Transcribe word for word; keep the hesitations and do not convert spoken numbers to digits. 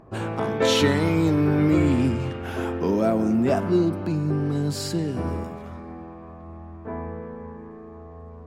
Unchain me, oh, I will never be myself.